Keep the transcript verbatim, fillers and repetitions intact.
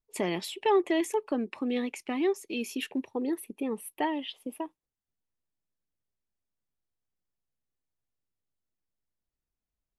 Ça a l'air super intéressant comme première expérience et si je comprends bien, c'était un stage, c'est ça?